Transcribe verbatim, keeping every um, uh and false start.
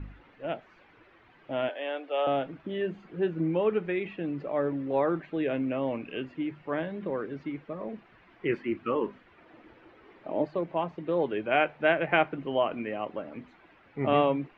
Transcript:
Yes. Uh, and uh, his his motivations are largely unknown. Is he friend or is he foe? Is he both? Also a possibility. That that happens a lot in the Outlands. Mm-hmm. Um,